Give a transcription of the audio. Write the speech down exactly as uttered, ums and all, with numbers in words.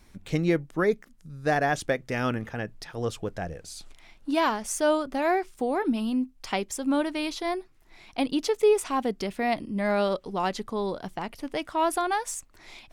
Can you break that aspect down and kind of tell us what that is? Yeah, so there are four main types of motivation, and each of these have a different neurological effect that they cause on us.